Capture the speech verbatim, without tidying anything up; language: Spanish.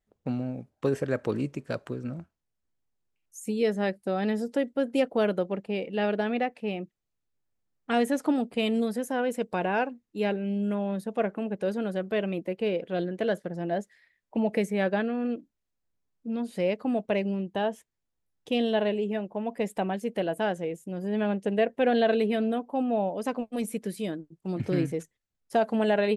como puede ser la política, pues, ¿no? Sí, exacto. En eso estoy pues de acuerdo, porque la verdad, mira que a veces como que no se sabe separar y al no separar como que todo eso no se permite que realmente las personas como que se hagan un, no sé, como preguntas que en la religión como que está mal si te las haces, no sé si me va a entender, pero en la religión no como, o sea, como institución, como tú Ujú. dices. O sea, como en la religión